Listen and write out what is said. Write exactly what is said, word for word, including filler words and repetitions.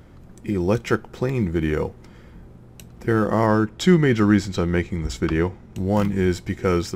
electric plane video. There are two major reasons I'm making this video. One is because